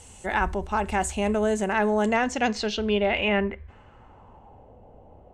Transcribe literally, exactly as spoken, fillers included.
your Apple Podcast handle is, and I will announce it on social media. And